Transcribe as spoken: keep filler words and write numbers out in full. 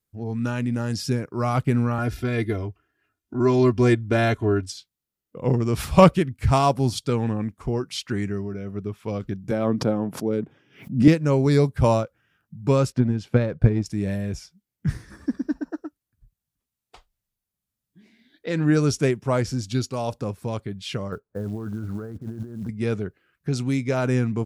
A little ninety-nine cent rockin' rye Faygo. Rollerblade backwards over the fucking cobblestone on Court Street or whatever the fuck in downtown Flint. Getting a wheel caught, busting his fat pasty ass. And real estate prices just off the fucking chart. And we're just raking it in together because we got in before.